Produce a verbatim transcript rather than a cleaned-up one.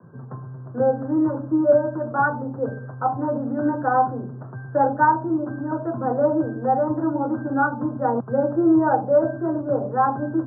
मेघवी ने सी ए ए के बाद लिखे अपने रिव्यू में कहा कि सरकार की नीतियों से भले ही नरेंद्र मोदी चुनाव जीत जाए, लेकिन यह देश के लिए राजनीतिक